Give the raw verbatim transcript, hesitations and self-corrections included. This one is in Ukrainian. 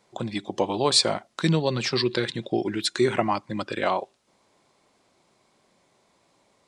Конвіку повелося, кинуло на чужу техніку людський громадний матеріал.